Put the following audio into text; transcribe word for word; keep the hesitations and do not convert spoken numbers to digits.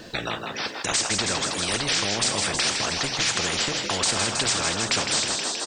Das bietet auch ihr die Chance auf entspannte Gespräche außerhalb des reinen Jobs.